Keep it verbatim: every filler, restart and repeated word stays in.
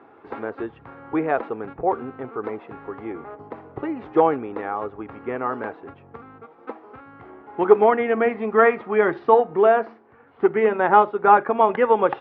message, we have some important information for you. Please join me now as we begin our message. Well, good morning, Amazing Grace. We are so blessed to be in the house of God. Come on, give them a